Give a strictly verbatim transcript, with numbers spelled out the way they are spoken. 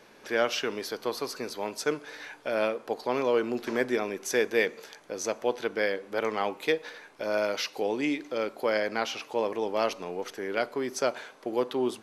Patrijaršijom i Svetosavskim zvoncem poklonila ovaj multimedijalni ce de za potrebe veronauke školi, koja je naša škola vrlo važna u opštini Rakovica, pogotovo